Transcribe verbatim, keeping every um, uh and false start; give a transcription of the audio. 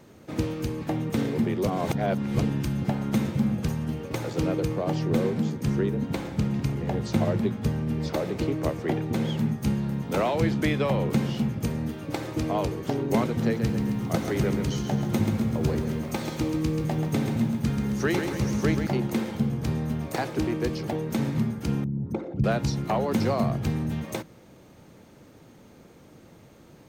It will be long. Have as another crossroads in freedom. I mean, it's hard to it's hard to keep our freedoms. There'll always be those, always, who want to take our freedoms away from us. Free, free people have to be vigilant. That's our job.